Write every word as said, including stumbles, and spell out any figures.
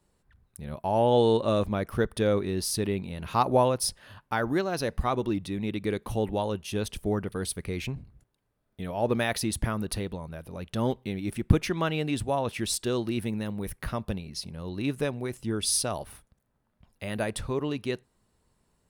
You know, all of my crypto is sitting in hot wallets. I realize I probably do need to get a cold wallet just for diversification. You know, all the maxis pound the table on that. They're like, don't, if you put your money in these wallets, you're still leaving them with companies. You know, leave them with yourself. And I totally get